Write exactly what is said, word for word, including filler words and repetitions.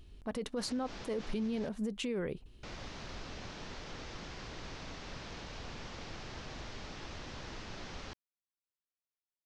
but it was not the opinion of the jury.